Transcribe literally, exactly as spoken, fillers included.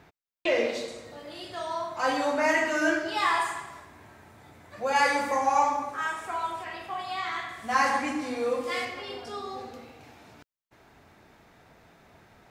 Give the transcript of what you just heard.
Are you American? Yes. Where are you from? I'm from California. Nice to meet you. Nice to meet you.